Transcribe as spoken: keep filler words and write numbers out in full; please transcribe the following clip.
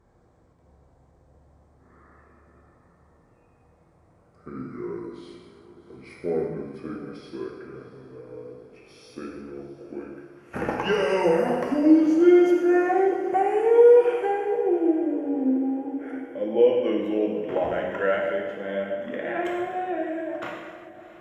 Hey guys, I just wanted to take a second and uh, just say real quick, yo, how cool is this, bro? I love those old blind graphics, man. Yeah.